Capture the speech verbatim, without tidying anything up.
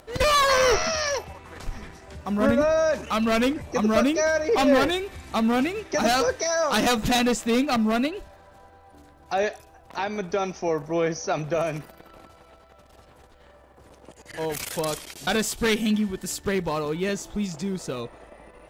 No! I'm running. Run. I'm running. Get I'm running. I'm running. I'm running. Get I the have, fuck out. I have Panda's thing. I'm running. I I'm done for, boys. I'm done. Oh fuck! I gotta spray Hangy with the spray bottle. Yes, please do so.